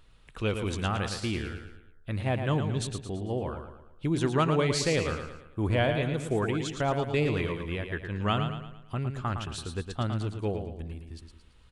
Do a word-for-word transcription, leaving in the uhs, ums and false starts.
Cliff was not a seer, and had no mystical lore. He was a runaway sailor who had, in the forties, traveled daily over the Edgerton Run, unconscious of the tons of gold beneath his